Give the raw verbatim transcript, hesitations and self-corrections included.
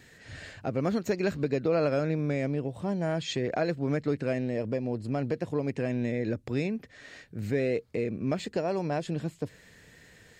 אבל מה שאני רוצה להגיד לך בגדול על הרעיון עם אמיר אוחנה, שא' הוא באמת לא התראיין הרבה מאוד זמן, בטח הוא לא מתראיין לפרינט, ומה שקרה לו מאז שהוא נכנס